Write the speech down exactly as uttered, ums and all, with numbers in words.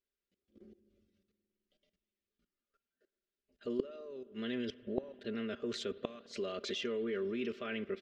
Hello, my name is Walt, and I'm the host of Boss Locks, a show where we are redefining